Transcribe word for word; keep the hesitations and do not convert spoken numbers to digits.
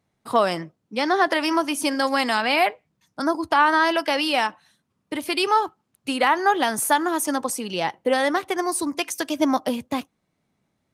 joven. Ya nos atrevimos diciendo, bueno, a ver, no nos gustaba nada de lo que había. Preferimos tirarnos, lanzarnos hacia una posibilidad. Pero además tenemos un texto que es de, está